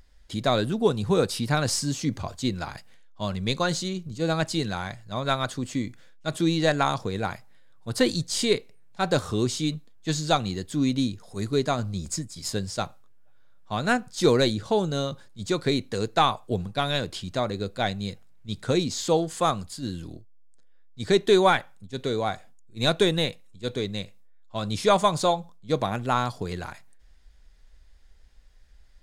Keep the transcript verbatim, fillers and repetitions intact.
提到了，如果你会有其他的思绪跑进来，哦，你没关系，你就让它进来，然后让它出去，那注意力再拉回来。哦，这一切它的核心就是让你的注意力回归到你自己身上。好，那久了以后呢，你就可以得到我们刚刚有提到的一个概念，你可以收放自如，你可以对外你就对外，你要对内你就对内。好，你需要放松你就把它拉回来。